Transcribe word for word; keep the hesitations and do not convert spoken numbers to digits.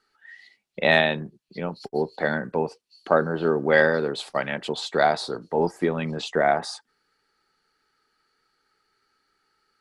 And, you know, both parent, both partners are aware there's financial stress. They're both feeling the stress.